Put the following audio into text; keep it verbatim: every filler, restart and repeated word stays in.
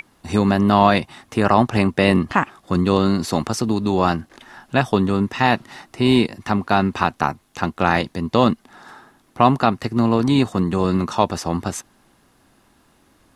Humanoid ที่ร้องเพลงเป็นหุ่นยนต์ส่งพัสดุด่วนและหุ่นยนต์แพทย์ที่ทำการผ่าตัดทางไกลเป็นต้นพร้อมกับเทคโนโลยีหุ่นยนต์เข้าผสมผสาน